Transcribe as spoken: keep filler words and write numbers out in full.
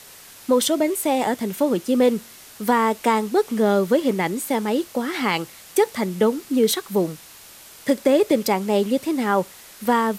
một số bến xe ở thành phố Hồ Chí Minh và càng bất ngờ với hình ảnh xe máy quá hạn chất thành đống như sắt vụn. Thực tế tình trạng này như thế nào và